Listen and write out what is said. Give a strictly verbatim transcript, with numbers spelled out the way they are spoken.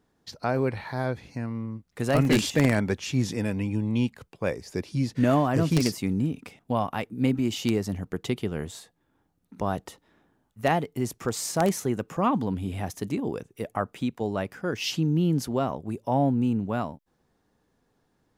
I would have him understand think, that she's in a unique place, that he's... No, I don't think it's unique. Well, I, maybe she is in her particulars, but that is precisely the problem he has to deal with. It, are people like her? She means well. We all mean well.